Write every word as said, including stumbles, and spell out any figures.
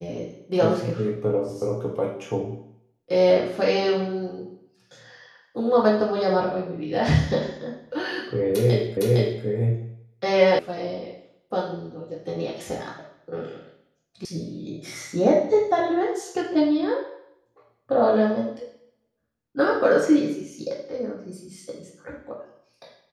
Eh, Pues digamos que sí, pero, pero qué pacho. eh, fue un, un momento muy amargo en mi vida. ¿Qué, qué, qué? Eh, fue cuando yo tenía que ser mm, diecisiete tal vez que tenía, probablemente. No me acuerdo si diecisiete o dieciséis, no recuerdo.